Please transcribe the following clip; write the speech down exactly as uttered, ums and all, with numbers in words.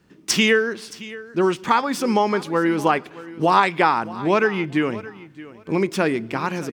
tears. There was probably some moments where he was like, why, God? What are you doing? But let me tell you, God has a